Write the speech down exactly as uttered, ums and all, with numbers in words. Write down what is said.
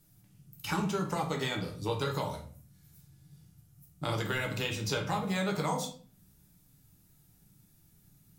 Counter-propaganda is what they're calling. Uh, the grant application said propaganda can also